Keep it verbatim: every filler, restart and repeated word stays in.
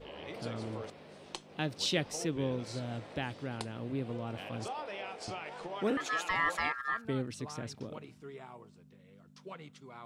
Um, I've checked Sybil's uh, background out. We have a lot of fun. What is your favorite success quote? twenty-three hours a day or twenty-two hours.